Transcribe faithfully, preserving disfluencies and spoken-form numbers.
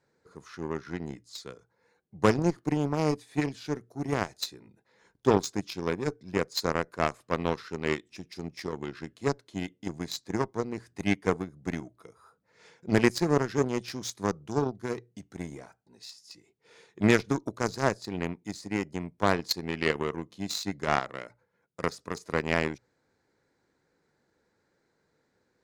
Ехавшего жениться. Больных принимает фельдшер Курятин. Толстый человек лет сорока в поношенной чечунчевой жакетке и в истрепанных триковых брюках. На лице выражение чувства долга и приятности. Между указательным и средним пальцами левой руки сигара, распространяющая